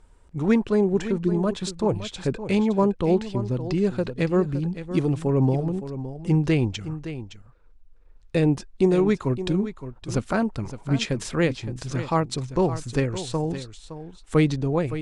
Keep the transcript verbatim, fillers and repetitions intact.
Gwynplaine would have been much astonished had anyone told him that Dea had ever been, even for a moment, in danger. And in a week or two, the phantom, which had threatened the hearts of both their souls, faded away.